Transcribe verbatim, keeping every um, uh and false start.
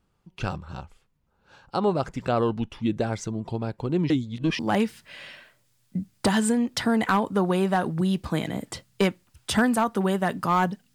کم حرف. اما وقتی قرار بود توی درسمون کمک کنه میشه Life doesn't turn out the way that we plan it. It turns out the way that God